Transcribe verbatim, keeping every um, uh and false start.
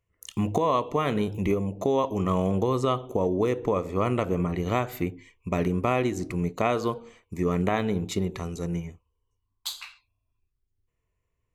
Mkoa wa Pwani ndio mkoa unaoongoza kwa uwepo wa viwanda vya malighafi mbalimbali zitumikazo viwandani nchini Tanzania.